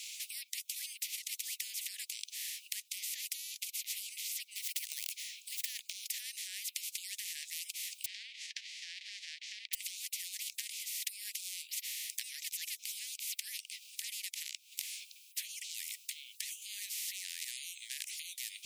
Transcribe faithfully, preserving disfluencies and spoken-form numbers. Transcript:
Your diploid typically goes vertical, but this cycle it's changed significantly. We've got all-time highs before the halving, lows of sideways action, and volatility at historic lows. The market's like a coiled spring, ready to pop. Totally. Bitwise C I O Matt Hogan